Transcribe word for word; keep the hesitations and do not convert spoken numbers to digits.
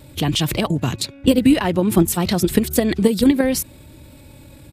Landschaft erobert. Ihr Debütalbum von zweitausendfünfzehn, The Universe,